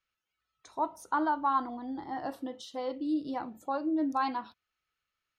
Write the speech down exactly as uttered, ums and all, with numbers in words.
Trotz aller Warnungen eröffnet Shelby ihr am folgenden Weihnachten